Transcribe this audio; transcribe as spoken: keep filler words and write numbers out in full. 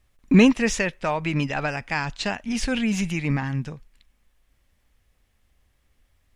Mentre Sir Toby mi dava la caccia, gli sorrisi di rimando.